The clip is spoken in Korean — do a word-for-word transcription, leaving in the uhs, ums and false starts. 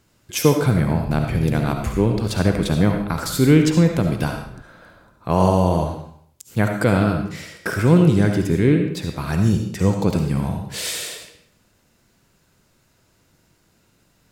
추억하며 남편이랑 앞으로 더 잘해보자며 악수를 청했답니다. 어, 약간 그런 이야기들을 제가 많이 들었거든요.